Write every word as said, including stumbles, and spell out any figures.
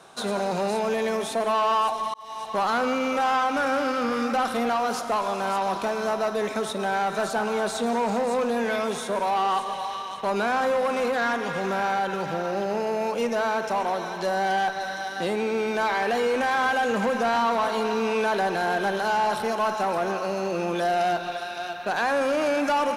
لليسرى وأما من بخل واستغنى وكذب بالحسنى فسنيسره للعسرى وما يغني عنه ماله إذا تردى إن علينا للهدى وإن لنا للآخرة والأولى فأنذرت